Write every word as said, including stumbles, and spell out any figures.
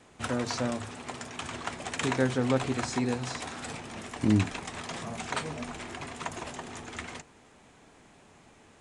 Bro, so you guys are lucky to see this. Mm.